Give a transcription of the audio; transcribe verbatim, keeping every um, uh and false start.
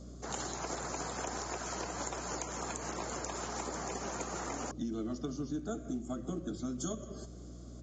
I la nostra societat té un factor que és el joc,